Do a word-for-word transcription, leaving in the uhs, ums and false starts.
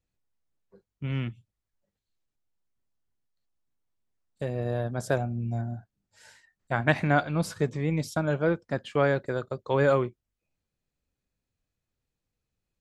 امم آه مثلا، آه، يعني احنا نسخة فيني السنة اللي فاتت كانت شوية كده، كانت قوية قوي.